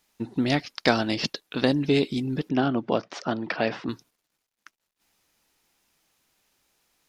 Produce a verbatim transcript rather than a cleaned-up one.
Und merkt gar nicht, wenn wir ihn mit Nanobots angreifen.